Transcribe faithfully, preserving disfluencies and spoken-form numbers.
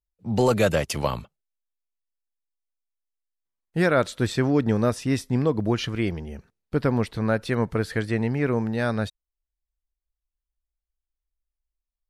Благодать вам. Я рад, что сегодня у нас есть немного больше времени, потому что на тему происхождения мира у меня на